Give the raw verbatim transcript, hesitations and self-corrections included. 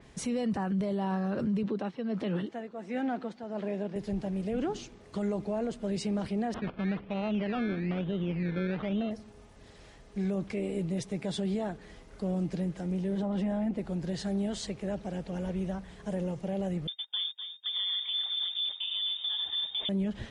Presidenta de la Diputación de Teruel. Esta adecuación ha costado alrededor de treinta mil euros, con lo cual os podéis imaginar que estamos pagando al año más de diez mil euros al mes, lo que en este caso ya con treinta mil euros aproximadamente, con tres años, se queda para toda la vida arreglado para la Diputación.